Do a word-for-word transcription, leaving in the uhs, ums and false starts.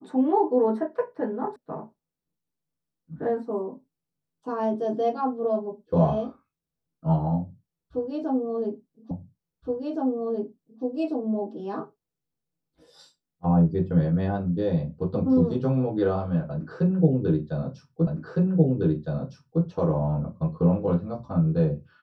종목으로 채택됐나? 진짜. 그래서 자 이제 내가 물어볼게. 좋아. 어. 구기 종목이 구기 종목이 구기 종목이야? 아 이게 좀 애매한 게 보통 구기 응. 종목이라 하면 약간 큰 공들 있잖아 축구 큰 공들 있잖아 축구처럼 약간 그런 걸 생각하는데